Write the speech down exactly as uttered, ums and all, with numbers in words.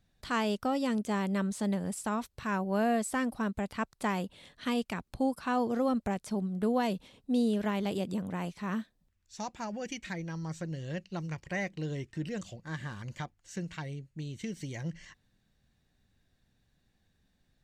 ไทยก็ยังจะนำเสนอซอฟต์พาวเวอร์สร้างความประทับใจให้กับผู้เข้าร่วมประชุมด้วยมีรายละเอียดอย่างไรคะซอฟต์พาวเวอร์ที่ไทยนำมาเสนอลำดับแรกเลยคือเรื่องของอาหารครับซึ่งไทยมีชื่อเสียง